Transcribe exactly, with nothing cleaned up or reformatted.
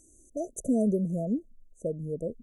"That's kind in him," said Hubert.